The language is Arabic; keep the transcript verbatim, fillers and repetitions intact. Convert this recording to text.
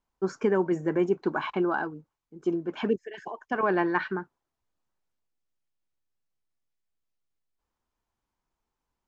صوص كده وبالزبادي بتبقى حلوة قوي. انت اللي بتحبي الفراخ اكتر ولا اللحمة؟